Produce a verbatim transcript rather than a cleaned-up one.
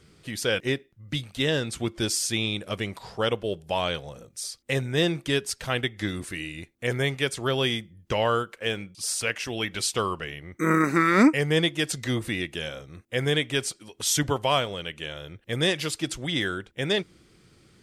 you said, it begins with this scene of incredible violence and then gets kind of goofy and then gets really dark and sexually disturbing. Mm-hmm. And then it gets goofy again. And then it gets super violent again. And then it just gets weird. And then